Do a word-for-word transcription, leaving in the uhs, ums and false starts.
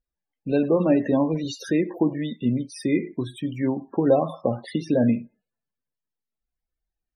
L'album a été enregistré, produit et mixé au studio Polar par Chris Laney.